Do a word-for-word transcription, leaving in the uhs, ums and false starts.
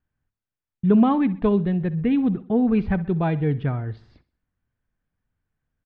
Lumawig told them that they would always have to buy their jars.